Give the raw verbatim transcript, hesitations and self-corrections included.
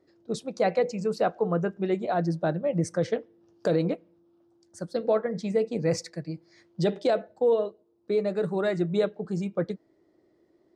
तो उसमें क्या क्या चीज़ों से आपको मदद मिलेगी, आज इस बारे में डिस्कशन करेंगे। सबसे इम्पॉर्टेंट चीज़ है कि रेस्ट करिए। जबकि आपको पेन अगर हो रहा है, जब भी आपको किसी पर्टिकुलर